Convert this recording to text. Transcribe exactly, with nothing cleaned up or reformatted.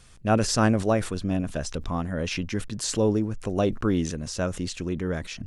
Not a sign of life was manifest upon her as she drifted slowly with the light breeze in a southeasterly direction.